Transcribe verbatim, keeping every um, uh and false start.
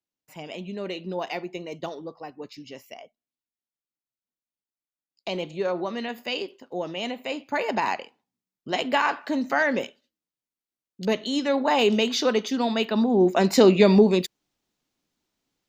him, and you know to ignore everything that don't look like what you just said. And if you're a woman of faith or a man of faith, pray about it. Let God confirm it. But either way, make sure that you don't make a move until you're moving